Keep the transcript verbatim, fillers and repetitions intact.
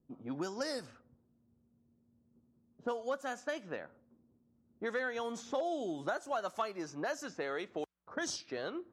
you will live. So what's at stake there? Your very own souls. That's why the fight is necessary for a Christian.